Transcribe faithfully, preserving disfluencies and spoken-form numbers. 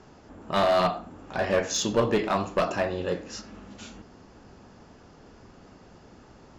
Uh, I have super big arms but tiny legs.